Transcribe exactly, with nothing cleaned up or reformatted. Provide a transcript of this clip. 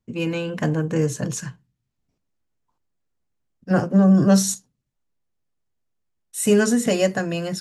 Vienen cantantes de salsa. No, no, no, s- sí, no sé si allá también es